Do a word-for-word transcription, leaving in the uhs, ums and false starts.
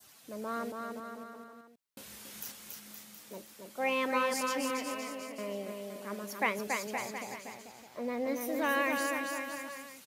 my mom, my, mom, my, my grandma's, my grandma's friends, friends, friends, and then this is ours.